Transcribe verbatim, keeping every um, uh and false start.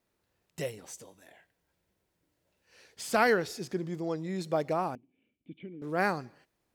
Daniel's still there. Cyrus is going to be the one used by God to turn it around.